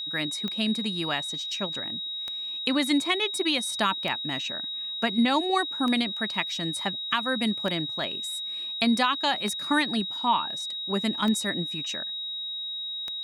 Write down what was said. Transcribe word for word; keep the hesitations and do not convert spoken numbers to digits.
immigrants who came to the U S as children. It was intended to be a stopgap measure, but no more permanent protections have ever been put in place, and DACA is currently paused with an uncertain future.